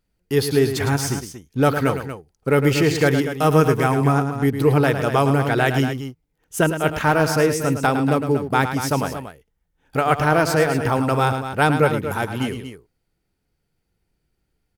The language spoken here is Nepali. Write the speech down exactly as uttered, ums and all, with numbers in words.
यसले झाँसी, लखनऊ र विशेष गरी अवध गाउँमा विद्रोहलाई दबाउनका लागि सन् अठार सय सन्ताउन्नको बाँकी समय र अठार सय अन्ठाउन्नमा राम्ररी भाग लियो।